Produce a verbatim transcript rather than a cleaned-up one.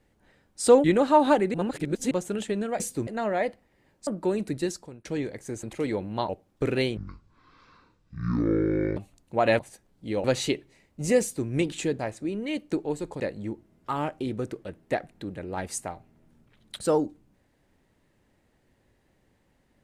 So you know how hard it is? Mama can see personal trainer right to now, right? It's not going to just control your exercise, control your mouth, brain, your whatever, your shit. Just to make sure, guys, we need to also consider that you are able to adapt to the lifestyle. So